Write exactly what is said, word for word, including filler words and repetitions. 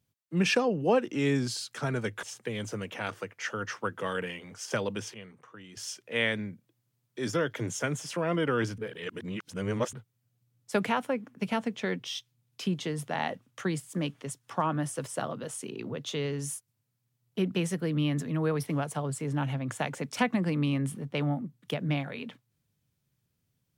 Michelle, what is kind of the stance in the Catholic Church regarding celibacy and priests? And is there a consensus around it, or is it that it been used? Then we must. So Catholic, the Catholic Church teaches that priests make this promise of celibacy, which is, it basically means, you know, we always think about celibacy as not having sex. It technically means that they won't get married.